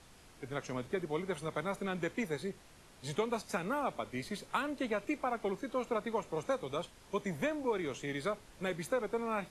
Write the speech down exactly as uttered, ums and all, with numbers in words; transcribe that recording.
και την αξιωματική αντιπολίτευση να περνά στην αντεπίθεση, ζητώντας ξανά απαντήσεις, αν και γιατί παρακολουθεί το στρατηγός, προσθέτοντας ότι δεν μπορεί ο ΣΥΡΙΖΑ να εμπιστεύεται έναν